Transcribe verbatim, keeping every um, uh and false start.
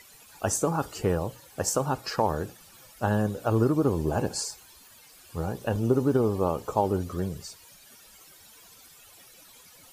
I still have kale, I still have chard, and a little bit of lettuce, right? And a little bit of uh, collard greens.